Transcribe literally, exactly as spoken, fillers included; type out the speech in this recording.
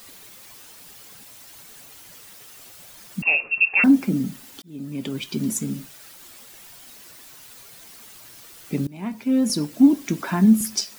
Gedanken gehen mir durch den Sinn. Bemerke so gut du kannst